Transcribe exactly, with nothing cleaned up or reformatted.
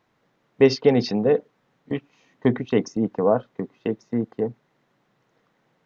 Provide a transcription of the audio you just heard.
Beşgen içinde üç kök üç eksi iki var. Kök üç eksi iki.